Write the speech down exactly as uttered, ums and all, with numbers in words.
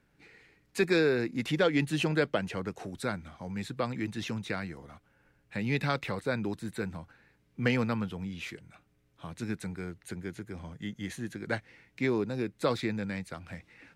这个也提到原之兄在板桥的苦战啊，我们也是帮原之兄加油啦，因为他挑战罗致政没有那么容易选啦。好，这个整个整个这个哈也也是这个，来给我那个赵先的那一张，嘿，